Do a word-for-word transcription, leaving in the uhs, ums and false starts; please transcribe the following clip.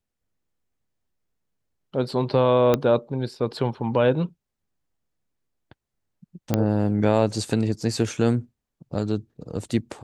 Also unter der Administration von beiden. Ähm, ja, das finde ich jetzt nicht so schlimm. Also auf die P-